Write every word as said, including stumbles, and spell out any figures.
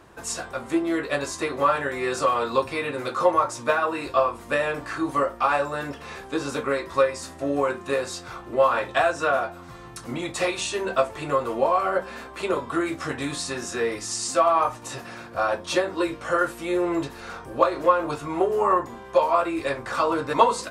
A vineyard and estate winery is uh, located in the Comox Valley of Vancouver Island. This is a great place for this wine. As a mutation of Pinot Noir, Pinot Gris produces a soft, uh, gently perfumed white wine with more body and color than most